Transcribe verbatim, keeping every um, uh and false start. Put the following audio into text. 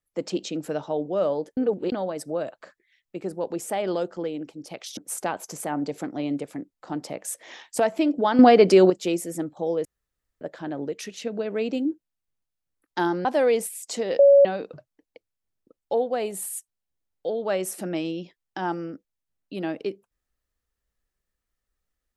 the teaching for the whole world, it doesn't always work, because what we say locally and contextually starts to sound differently in different contexts. So I think one way to deal with Jesus and Paul is the kind of literature we're reading. Um, other is to, you know, always, always for me, um, you know, it,